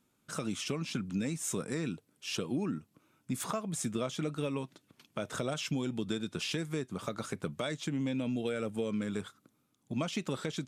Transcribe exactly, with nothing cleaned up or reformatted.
הראשון של בני ישראל, שאול, נבחר בסדרה של הגרלות. בהתחלה שמואל בודד את השבט, ואחר כך את הבית שממנו אמור היה לבוא המלך. ומה שהתרחש